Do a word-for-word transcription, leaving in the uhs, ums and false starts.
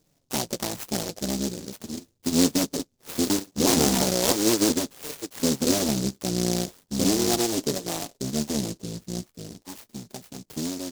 帰ってからスターを取られるんですね。どうなんだろう。そうそうなんですかね。それにならなければやばそうな気がしますけど、確かに確かにこの